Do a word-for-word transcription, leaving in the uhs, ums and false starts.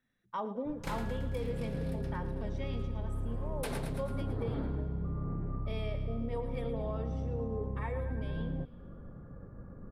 Algum, alguém teve, exemplo, em contato com a gente e fala assim, oh, estou vendendo é, o meu relógio Iron Man